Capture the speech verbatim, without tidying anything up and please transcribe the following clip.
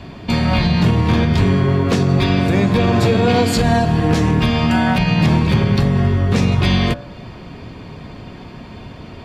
Think I'm just happy.